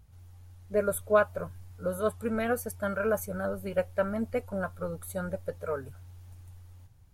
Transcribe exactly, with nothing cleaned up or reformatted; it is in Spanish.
De los cuatro, los dos primeros están relacionados directamente con la producción de petróleo.